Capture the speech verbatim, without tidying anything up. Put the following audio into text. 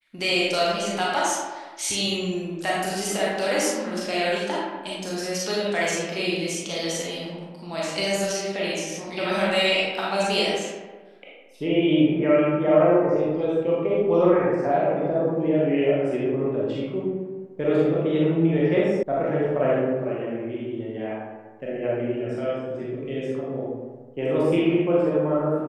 de todas mis etapas sin tantos distractores como los que hay ahorita. Entonces, pues me parece increíble sí que hayas tenido como, como es- esas dos experiencias, como que lo mejor de ambas vidas. Sí, y, y ahorita, y ahora lo que siento es que, ok, puedo regresar, ahorita no pudiera vivir así de pronto tan chico, pero siento que ya en mi vejez está perfecto para irme para allá a vivir y allá terminar mi vida, ¿sabes? Pues siento que es como, que es lo cíclico el ser humano